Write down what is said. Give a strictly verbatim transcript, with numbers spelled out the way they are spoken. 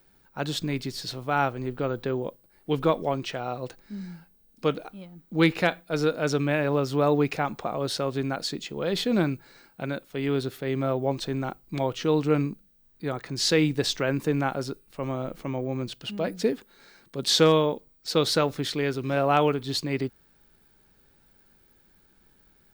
I just need you to survive, and you've got to do what we've got one child, mm. but yeah. we can't as a as a male as well. We can't put ourselves in that situation, and and for you as a female wanting that more children, you know, I can see the strength in that as from a from a woman's perspective, mm. but so so selfishly as a male, I would have just needed